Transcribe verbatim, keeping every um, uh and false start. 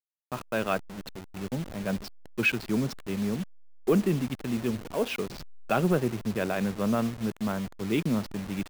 Fachbeirat Digitalisierung, ein ganz frisches, junges Gremium, und den Digitalisierungsausschuss. Darüber rede ich nicht alleine, sondern mit meinem Kollegen aus dem Digitalisierungsausschuss,